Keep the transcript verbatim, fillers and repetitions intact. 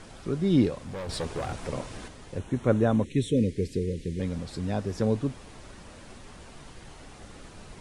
Oddio, boss quattro. E qui parliamo, chi sono queste che vengono segnate? Siamo tutti...